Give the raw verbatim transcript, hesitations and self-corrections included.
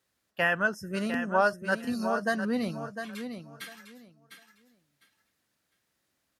Camel's winning was nothing more than winning.